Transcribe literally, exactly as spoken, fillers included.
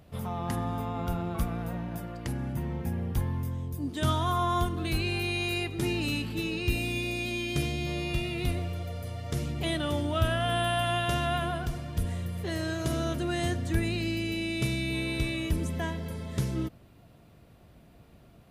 heart. Don't leave me here in a world filled with dreams that